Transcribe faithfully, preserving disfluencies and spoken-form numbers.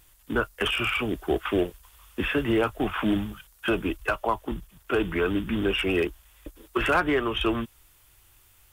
na esusu nkofo isedi yakofum sebe yakwaku pebiani bi na so ye usade no so